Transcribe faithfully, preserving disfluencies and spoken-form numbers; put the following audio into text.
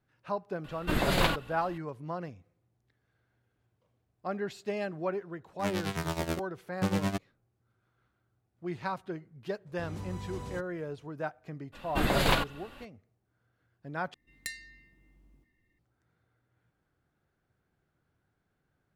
Help them to understand the value of money. Understand what it requires to support a family. We have to get them into areas where that can be taught. That is working. And not